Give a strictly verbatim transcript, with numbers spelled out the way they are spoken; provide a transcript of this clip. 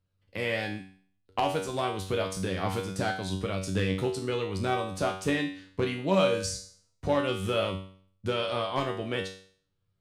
And offensive line was put out today. Offensive tackles was put out today. And Kolton Miller was not on the top ten, but he was part of the, the uh, honorable mention.